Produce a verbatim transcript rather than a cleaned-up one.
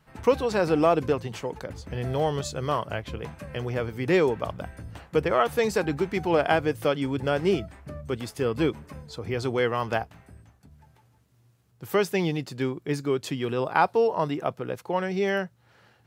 Pro Tools has a lot of built-in shortcuts, an enormous amount actually, and we have a video about that. But there are things that the good people at Avid thought you would not need, but you still do. So here's a way around that. The first thing you need to do is go to your little apple on the upper left corner here,